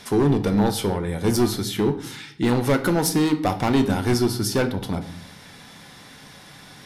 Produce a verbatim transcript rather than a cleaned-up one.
notamment sur les réseaux sociaux. Et on va commencer par parler d'un réseau social dont on a